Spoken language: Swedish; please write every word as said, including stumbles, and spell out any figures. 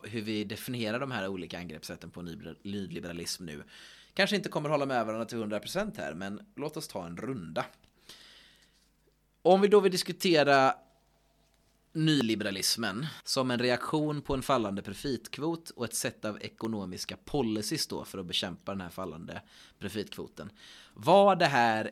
hur vi definierar de här olika angreppssätten på nyliberalism nu. Kanske inte kommer hålla med varandra till hundra procent här, men låt oss ta en runda. Om vi då vill diskutera nyliberalismen som en reaktion på en fallande profitkvot och ett sätt av ekonomiska policies då för att bekämpa den här fallande profitkvoten. Var det här